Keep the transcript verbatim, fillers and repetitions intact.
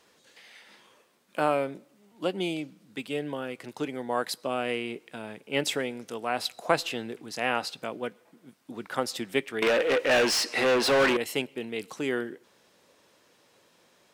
Um, let me begin my concluding remarks by uh, answering the last question that was asked about what would constitute victory. As has already, I think, been made clear,